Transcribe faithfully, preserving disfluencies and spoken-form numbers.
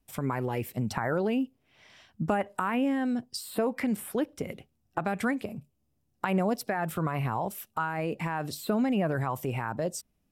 from my life entirely, but I am so conflicted about drinking. I know it's bad for my health. I have so many other healthy habits.